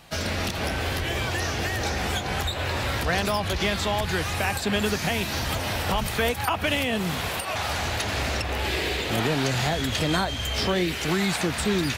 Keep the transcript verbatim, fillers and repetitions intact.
Randolph against Aldridge, backs him into the paint. Pump fake, up and in. Again, you, have, you cannot trade threes for two.